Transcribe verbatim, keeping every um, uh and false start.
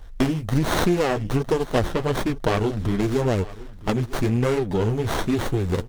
এই গ্রীষ্মের আর্দ্রতার পাশাপাশি পারদ বেড়ে যাওয়ায় আমি চেন্নাইয়ের গরমে শেষ হয়ে যাচ্ছি।